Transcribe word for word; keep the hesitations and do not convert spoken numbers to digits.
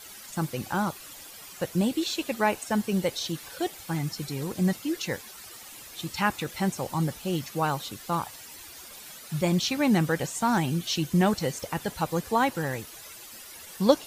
something up, but maybe she could write something that she could plan to do in the future. She tapped her pencil on the page while she thought. Then she remembered a sign she'd noticed at the public library. "Look